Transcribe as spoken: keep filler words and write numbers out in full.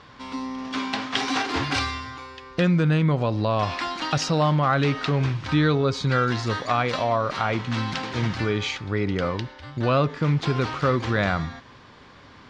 In the name of Allah. Assalamu alaikum, dear listeners of I R I B English Radio. Welcome to the program.